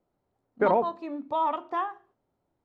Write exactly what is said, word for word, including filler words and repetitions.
Però, ma poco importa?